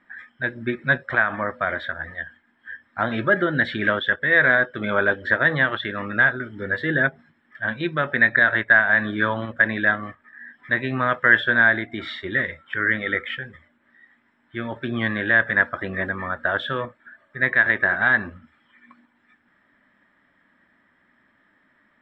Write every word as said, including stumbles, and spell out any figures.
Nag nag-clamor para sa kanya. Ang iba doon nasilaw sa pera, tumiwalag sa kanya kung sinong nanalo, doon na sila. Ang iba pinagkakitaan yung kanilang naging mga personalities sila eh, during election. Yung opinion nila pinapakinggan ng mga tao, so pinagkakitaan.